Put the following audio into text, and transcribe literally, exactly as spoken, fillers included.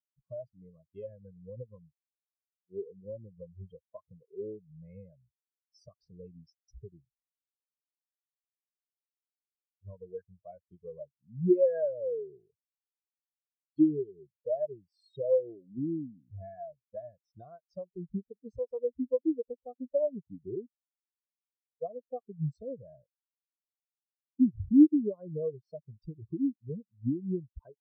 class and being like, yeah, and then one of them, one of them who's a fucking old man sucks a lady's titty. And all the working class people are like, yo, dude, that is so, we have, that's not something people, just let other people do. What the fuck is wrong with you, dude? Why the fuck would you say that? Dude, who do I know that's sucking titty? Who, what union pipe